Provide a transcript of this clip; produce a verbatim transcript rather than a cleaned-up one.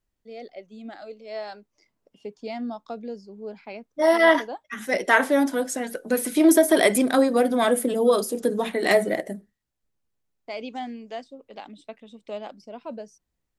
اللي هي القديمة أوي، اللي هي فتيان ما قبل الظهور، حاجات حاجة ياه، كده. عارفه تعرفي انا متفرجتش على، بس في مسلسل قديم قوي برضو معروف اللي هو أسطورة البحر الأزرق ده. تقريبا ده شو لا مش فاكرة شفته ولا لأ بصراحة، بس